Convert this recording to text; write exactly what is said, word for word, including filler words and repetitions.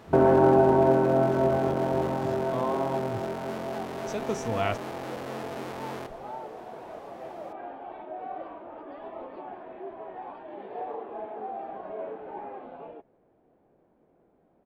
Um, I said this the last.